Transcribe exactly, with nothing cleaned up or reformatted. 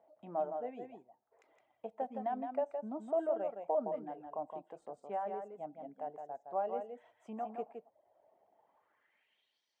y modos de vida. Estas dinámicas no solo responden a los conflictos sociales y ambientales actuales, sino que